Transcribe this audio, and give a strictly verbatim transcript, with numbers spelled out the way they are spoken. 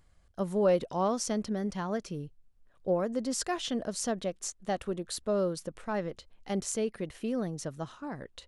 Avoid all sentimentality, or the discussion of subjects that would expose the private and sacred feelings of the heart.